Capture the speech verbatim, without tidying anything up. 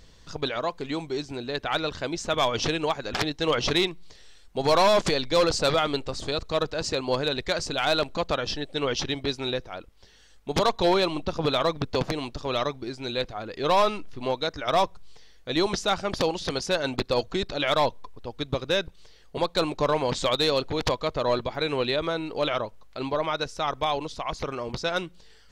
منتخب العراق اليوم باذن الله تعالى الخميس سبعة وعشرين واحد ألفين واثنين وعشرين مباراه في الجوله السابعه من تصفيات قاره اسيا المؤهله لكاس العالم قطر ألفين واثنين وعشرين باذن الله تعالى. مباراه قويه لمنتخب العراق، بالتوفيق لمنتخب العراق باذن الله تعالى. ايران في مواجهه العراق اليوم الساعه خمسة ونص مساء بتوقيت العراق وتوقيت بغداد ومكه المكرمه والسعوديه والكويت وقطر والبحرين واليمن والعراق. المباراه معادة الساعه أربعة ونص عصرا او مساء